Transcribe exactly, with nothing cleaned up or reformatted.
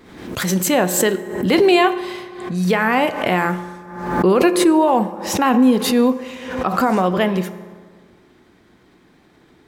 præsentere os selv lidt mere. Jeg er otteogtyve år, snart niogtyve, og kommer oprindeligt